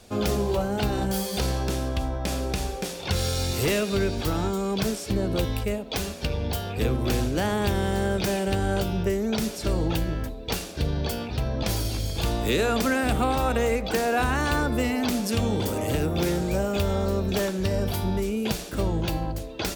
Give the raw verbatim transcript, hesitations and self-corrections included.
Oh, I, every promise never kept, every lie that I've been told, every heartache that I've endured, every love that left me cold.